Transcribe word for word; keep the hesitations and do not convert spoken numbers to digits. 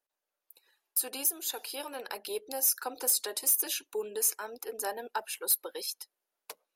Zu diesem schockierenden Ergebnis kommt das Statistische Bundesamt in seinem Abschlussbericht.